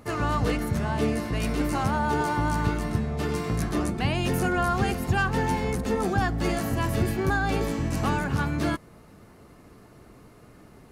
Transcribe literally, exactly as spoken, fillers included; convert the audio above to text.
Heroics Drive fame to far. What makes heroics drive to whet the assassin's mind or hunt the